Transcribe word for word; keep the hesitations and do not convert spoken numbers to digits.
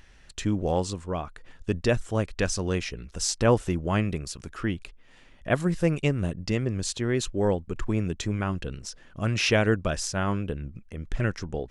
Two walls of rock, the death-like desolation, the stealthy windings of the creek. Everything in that dim and mysterious world between the two mountains, unshattered by sound and impenetrable